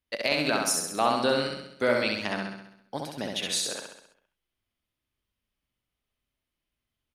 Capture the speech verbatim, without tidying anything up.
England sind London, Birmingham und Manchester.